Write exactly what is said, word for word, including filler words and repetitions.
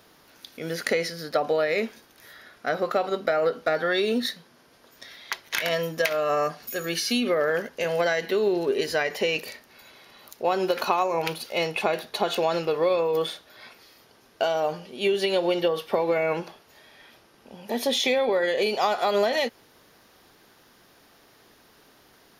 In this case, it's a double A. I hook up the batteries and uh, the receiver, and what I do is I take one of the columns and try to touch one of the rows uh, using a Windows program. That's a shareware. In, on, on Linux,